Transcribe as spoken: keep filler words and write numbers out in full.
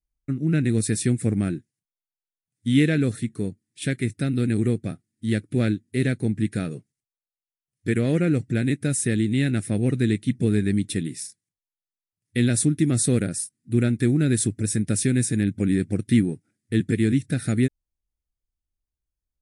una negociación formal. Y era lógico, ya que estando en Europa, y actual, era complicado. Pero ahora los planetas se alinean a favor del equipo de De Michelis. En las últimas horas, durante una de sus presentaciones en el Polideportivo, el periodista Javier